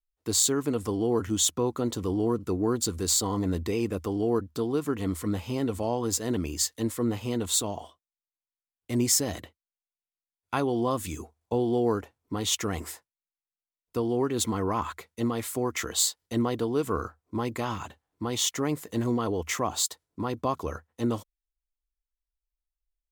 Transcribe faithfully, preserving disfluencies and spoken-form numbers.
the servant of the Lord who spoke unto the Lord the words of this song in the day that the Lord delivered him from the hand of all his enemies and from the hand of Saul. And he said, I will love you, O Lord, my strength. The Lord is my rock, and my fortress, and my deliverer, my God, my strength in whom I will trust, my buckler, and the